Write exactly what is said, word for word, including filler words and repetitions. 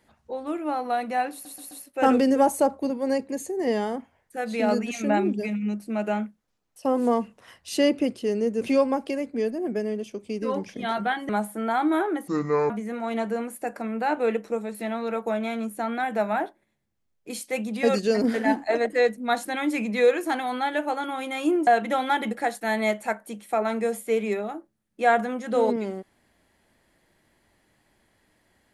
Olur vallahi, gel, sü- süper Sen olur. beni WhatsApp grubuna eklesene ya. Tabii Şimdi alayım ben düşündüm de. bugün unutmadan. Tamam. Şey peki nedir? İyi olmak gerekmiyor değil mi? Ben öyle çok iyi değilim Yok ya, çünkü. ben de aslında, ama mesela bizim oynadığımız takımda böyle profesyonel olarak oynayan insanlar da var. İşte Hadi gidiyoruz canım. mesela, evet evet, maçtan önce gidiyoruz hani, onlarla falan oynayınca bir de onlar da birkaç tane taktik falan gösteriyor. Yardımcı da oluyor. Hmm.